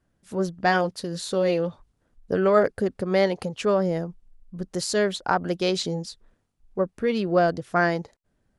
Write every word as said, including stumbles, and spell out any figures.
was bound to the soil. The Lord could command and control him, but the serf's obligations were pretty well defined.